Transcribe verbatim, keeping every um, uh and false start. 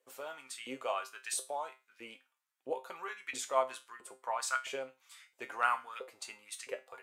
confirming to you guys that despite the what can really be described as brutal price action, the groundwork continues to get put